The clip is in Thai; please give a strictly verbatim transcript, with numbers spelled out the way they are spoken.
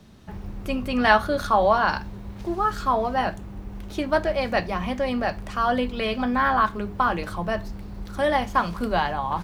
จริงๆแล้วคือเขาอะกูว่าเขาอะแบบคิดว่าตัวเองแบบอยากให้ตัวเองแบบเท้าเล็กๆมันน่ารักหรือเปล่าหรือเขาแบบเขาเรียกอะไรสั่งเผื่อเหรอ